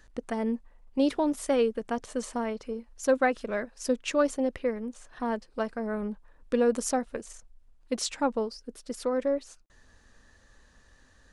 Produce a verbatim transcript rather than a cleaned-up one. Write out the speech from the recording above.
But then, need one say that that society, so regular, so choice in appearance, had, like our own, below the surface, its troubles, its disorders?